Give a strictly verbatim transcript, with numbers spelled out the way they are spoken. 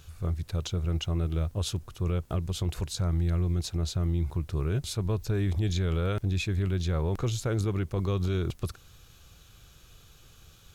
w amfiteatrze wręczone dla osób, które albo są twórcami, albo mecenasami kultury. W sobotę i w niedzielę będzie się wiele działo. Korzystając z dobrej pogody, spotkamy